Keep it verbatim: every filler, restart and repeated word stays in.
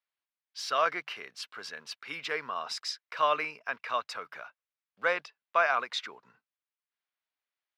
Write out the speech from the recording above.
Saga Kids presents P J Masks, Carly and Kartoka. Read by Alex Jordan.